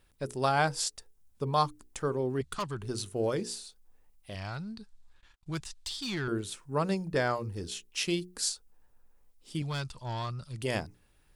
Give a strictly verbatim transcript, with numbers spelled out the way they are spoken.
At last the Mock Turtle recovered his voice, and, with tears running down his cheeks, he went on again.